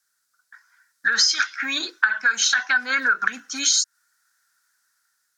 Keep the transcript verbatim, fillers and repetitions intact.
Le circuit accueille chaque année le British